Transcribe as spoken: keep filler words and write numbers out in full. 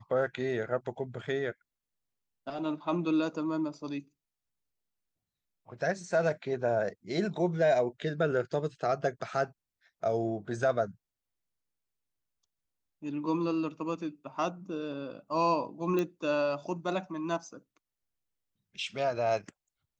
اخبارك ايه؟ يا رب تكون بخير. أنا الحمد لله تمام يا صديقي. كنت عايز اسالك كده، ايه الجمله او الكلمه اللي ارتبطت عندك بحد او بزمن؟ الجملة اللي ارتبطت بحد آه آه، جملة آه خد بالك من نفسك. اشمعنى يعني؟